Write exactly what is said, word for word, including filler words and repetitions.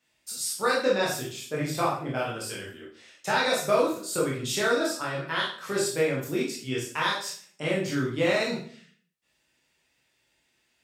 Spread the message that he's talking about in this interview. Tag us both so we can share this. I am at Chris Van Vliet. He is at Andrew Yang.